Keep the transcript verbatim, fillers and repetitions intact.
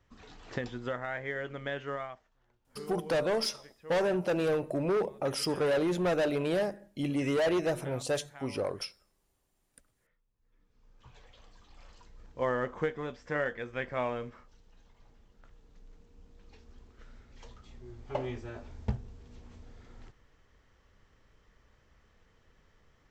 Tensions are high here in the Measure-Off. Els portadors poden tenir en comú el surrealisme dalinià i l'ideari de Francesc Pujols. Or Quick Lips Turk, as they call him. How many is that?